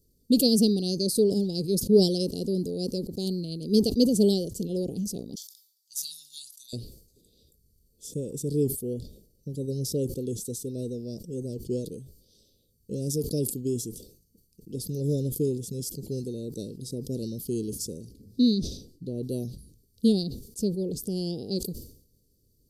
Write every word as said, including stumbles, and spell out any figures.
Mikä on semmoinen, että jos sulla on vaikka just huolia tai tuntuu, että joku pännii, niin mitä, mitä sä laitat sinne luureihin soimaan? Se, se riippuu. Mä katson mun soittolistassa ja näitä vaan jotain pyöriä. Ja se kaikki biisit. Jos mulla on huono fiilis, niin sitten kuuntelee jotain, kun saa paremman fiiliksen. Mm. Da, da. Joo, se kuulostaa aika